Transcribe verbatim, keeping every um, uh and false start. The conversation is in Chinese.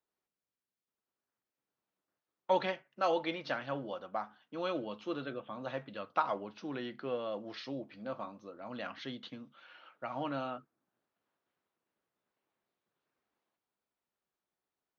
OK，那我给你讲一下我的吧，因为我住的这个房子还比较大，我住了一个五十五平的房子，然后两室一厅，然后呢，